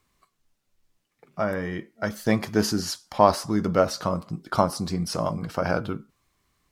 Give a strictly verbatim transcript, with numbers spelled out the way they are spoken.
I I think this is possibly the best Con- Constantine song, if I had to